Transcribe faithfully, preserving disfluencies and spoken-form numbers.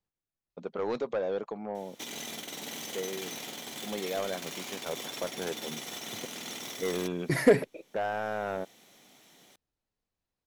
No te pregunto para ver cómo, ustedes- cómo llegaban las noticias a otras partes del mundo. El, acá